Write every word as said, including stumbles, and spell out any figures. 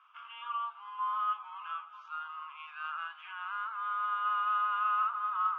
الله نفسا إذا جاء